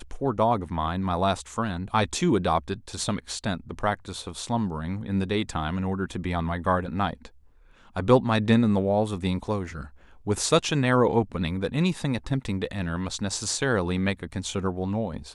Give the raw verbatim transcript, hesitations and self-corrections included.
poor dog of mine, my last friend, I too adopted to some extent the practice of slumbering in the daytime in order to be on my guard at night. I built my den in the walls of the enclosure, with such a narrow opening that anything attempting to enter must necessarily make a considerable noise.